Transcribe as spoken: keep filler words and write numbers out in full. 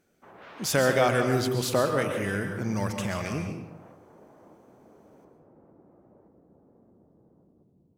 Sarah got her musical start right here in North County.